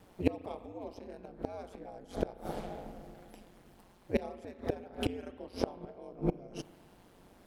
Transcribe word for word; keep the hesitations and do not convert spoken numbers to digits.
joka vuosi ennen pääsiäistä. Ja sitten kirkossamme on myös